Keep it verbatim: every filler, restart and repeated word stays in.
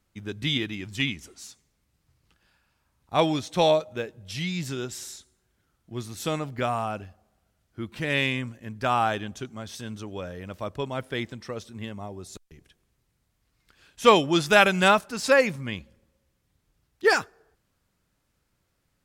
the deity of Jesus. I was taught that Jesus was the Son of God who came and died and took my sins away. And if I put my faith and trust in Him, I was saved. So, was that enough to save me? Yeah.